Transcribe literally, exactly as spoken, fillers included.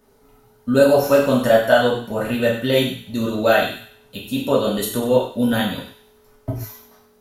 Luego fue contratado por River Plate de Uruguay, equipo donde estuvo un año.